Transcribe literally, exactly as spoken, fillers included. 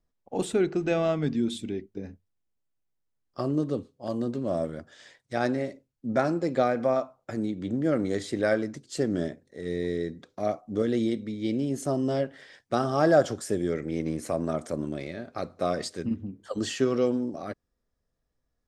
O circle devam ediyor sürekli. Anladım, anladım abi. Yani ben de galiba hani bilmiyorum yaş ilerledikçe mi e, a- böyle ye- bir yeni insanlar ben hala çok seviyorum yeni insanlar tanımayı. Hatta işte tanışıyorum